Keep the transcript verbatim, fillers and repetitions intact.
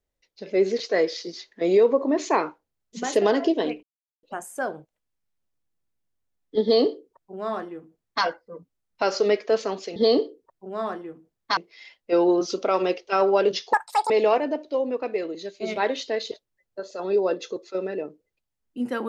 Já fez os testes. Aí eu vou começar. Essa Mas semana que vem. Equitação? Uhum. Com óleo? Faço. Faço uma equitação, sim. Uhum. Com óleo? Eu uso para umectar o óleo de coco. Melhor adaptou o meu cabelo. Já fiz é. vários testes de umectação e o óleo de coco foi o melhor. Então,